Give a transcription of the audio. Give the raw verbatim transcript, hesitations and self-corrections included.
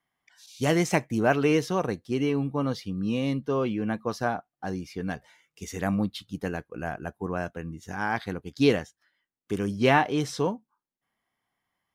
Ya desactivarle eso requiere un conocimiento y una cosa adicional, que será muy chiquita la, la, la curva de aprendizaje, lo que quieras, pero ya eso